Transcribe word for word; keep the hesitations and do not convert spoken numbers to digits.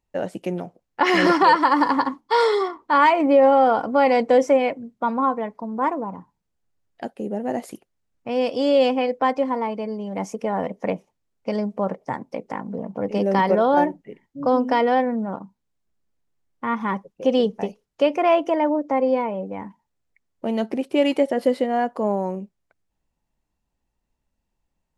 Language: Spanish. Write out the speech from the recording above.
así que no, no lo quiero. Ay, Dios. Bueno, entonces vamos a hablar con Bárbara. Ok, Bárbara, sí. Eh, y es el patio es al aire libre, así que va a haber fresco, que es lo importante también, Es porque lo calor, importante. con Ujú. calor no. Ajá, Ok, ok, Cristi, bye. ¿qué cree que le gustaría a ella? Bueno, Cristi ahorita está obsesionada con